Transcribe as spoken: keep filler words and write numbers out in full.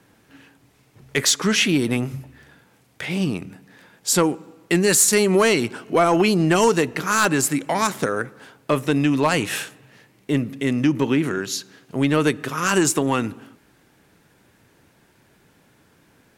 excruciating pain. So in this same way, while we know that God is the author of the new life in, in new believers, and we know that God is the one